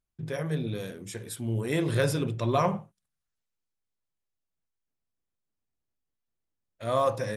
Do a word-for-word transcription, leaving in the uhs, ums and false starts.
بتعمل آه، مش اسمه ايه الغاز اللي بتطلعه؟ اه،